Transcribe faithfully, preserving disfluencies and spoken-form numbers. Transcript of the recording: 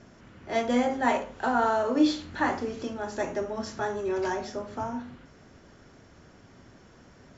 and then like uh which part do you think was like the most fun in your life so far